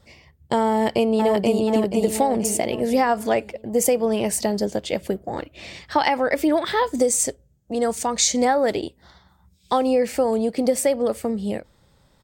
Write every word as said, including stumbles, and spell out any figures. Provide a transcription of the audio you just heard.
Uh, in you know uh, in you know in, in the phone settings, we have like disabling accidental touch if we want. However, if you don't have this you know functionality on your phone, you can disable it from here.